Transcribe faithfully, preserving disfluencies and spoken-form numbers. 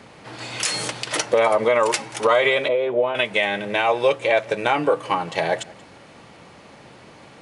But I'm going to write in A one again, and now look at the number contacts.